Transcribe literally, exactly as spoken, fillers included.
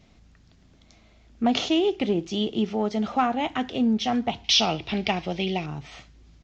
Mae lle gredu ei fod yn chwarae ag injan betrol pan gafodd ei ladd.